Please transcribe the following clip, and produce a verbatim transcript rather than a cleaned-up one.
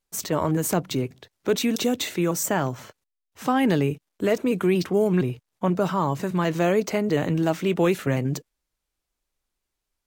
on the subject, but you'll judge for yourself. Finally, let me greet warmly, on behalf of my very tender and lovely boyfriend,